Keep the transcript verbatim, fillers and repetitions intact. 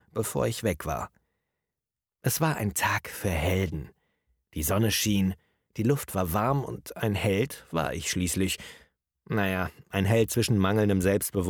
bevor ich weg war. Es war ein Tag für Helden. Die Sonne schien, die Luft war warm und ein Held war ich schließlich. Naja, ein Held zwischen mangelndem Selbstbewusstsein